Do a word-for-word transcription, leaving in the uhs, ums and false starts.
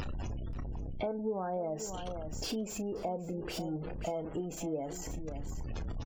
N U I S, T C M B P, and A C S.